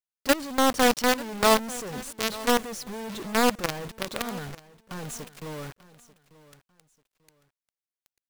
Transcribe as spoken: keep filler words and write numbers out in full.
"'Tis not I tell you nonsense, that for this wooed no bride but honour," answered Flora.